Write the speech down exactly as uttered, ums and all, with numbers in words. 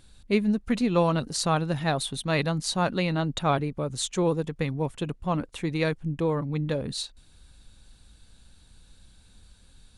Even the pretty lawn at the side of the house was made unsightly and untidy by the straw that had been wafted upon it through the open door and windows.